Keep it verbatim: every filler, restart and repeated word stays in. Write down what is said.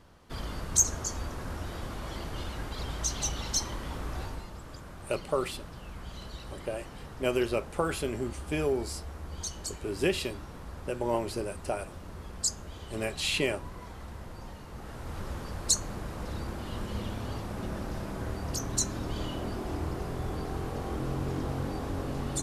a person. Okay? Now there's a person who fills the position that belongs to that title, and that's Shem.